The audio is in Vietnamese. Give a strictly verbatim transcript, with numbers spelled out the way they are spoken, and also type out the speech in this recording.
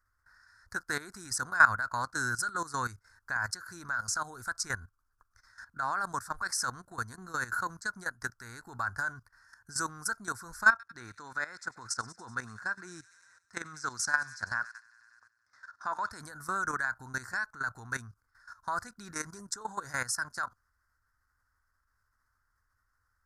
Thực tế thì sống ảo đã có từ rất lâu rồi, cả trước khi mạng xã hội phát triển. Đó là một phong cách sống của những người không chấp nhận thực tế của bản thân, dùng rất nhiều phương pháp để tô vẽ cho cuộc sống của mình khác đi, thêm giàu sang chẳng hạn. Họ có thể nhận vơ đồ đạc của người khác là của mình. Họ thích đi đến những chỗ hội hè sang trọng,